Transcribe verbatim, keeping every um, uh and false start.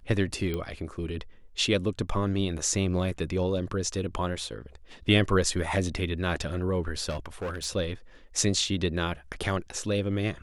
Hitherto, I concluded, she had looked upon me in the same light that the old empress did upon her servant, the empress who hesitated not to unrobe herself before her slave, since she did not account a slave a man.